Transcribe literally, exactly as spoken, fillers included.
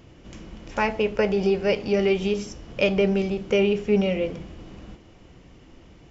five people delivered eulogies at the military funeral